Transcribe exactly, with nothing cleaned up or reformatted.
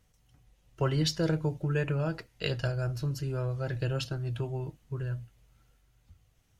Poliesterreko kuleroak eta gantzontziloak bakarrik erosten ditugu gurean.